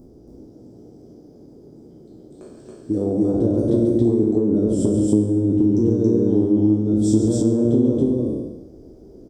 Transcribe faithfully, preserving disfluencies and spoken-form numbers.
يوم تأتي كل نفس تجادل عن نفسها وتوفى